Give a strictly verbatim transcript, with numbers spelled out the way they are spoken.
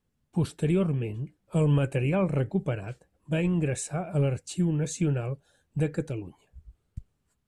Posteriorment, el material recuperat va ingressar a l'Arxiu Nacional de Catalunya.